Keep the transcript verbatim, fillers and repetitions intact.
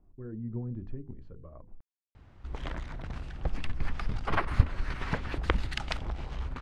"Where are you going to take me?" said Bob.